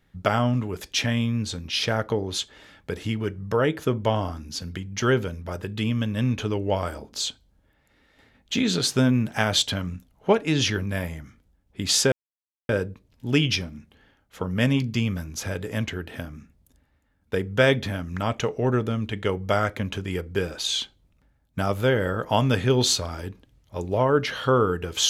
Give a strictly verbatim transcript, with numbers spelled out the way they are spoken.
bound with chains and shackles, but he would break the bonds and be driven by the demon into the wilds. Jesus then asked him, "What is your name?" He said, "Legion," for many demons had entered him. They begged him not to order them to go back into the abyss. Now there, on the hillside, a large herd of